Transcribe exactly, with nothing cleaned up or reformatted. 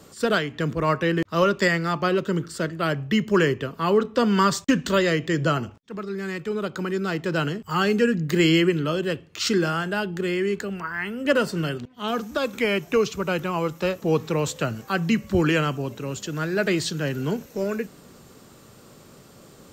Mixed item പൊറോട്ടയിൽ അതുപോലെ തേങ്ങാപ്പാലൊക്കെ mix ആയിട്ട് അടിപൊളി ഐറ്റം. അവിടുത്തെ മസ്റ്റ് ട്രൈ ഐറ്റം ഇതാണ്. ഇഷ്ടപ്പെട്ടത് ഞാൻ ഏറ്റവും റെക്കമെൻഡ് ചെയ്യുന്ന ഐറ്റം ഇതാണ്. അതിന്റെ ഒരു ഗ്രേവി ഉണ്ടല്ലോ, ഒരു രക്ഷയില്ല. അതിന്റെ ആ ഗ്രേവി ഒക്കെ ഭയങ്കര രസമുണ്ടായിരുന്നു. അവിടുത്തെ ഏറ്റവും ഇഷ്ടപ്പെട്ട ഐറ്റം അവിടുത്തെ പോത്ത് റോസ്റ്റ് ആണ്. അടിപൊളിയാണ് ആ പോത്ത് റോസ്റ്റ്, നല്ല ടേസ്റ്റ് ഉണ്ടായിരുന്നു. ക്വാണ്ടിറ്റി